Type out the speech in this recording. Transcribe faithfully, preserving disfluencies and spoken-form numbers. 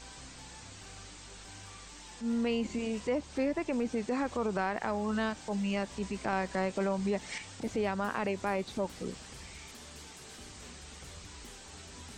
Me hiciste, fíjate que me hiciste acordar a una comida típica de acá de Colombia que se llama arepa de choclo.